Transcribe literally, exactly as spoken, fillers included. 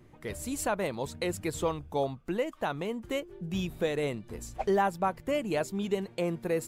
Lo que sí sabemos es que son completamente diferentes. Las bacterias miden entre